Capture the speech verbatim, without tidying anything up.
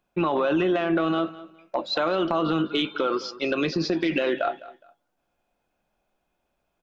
I'm a wealthy landowner of several thousand acres in the Mississippi Delta.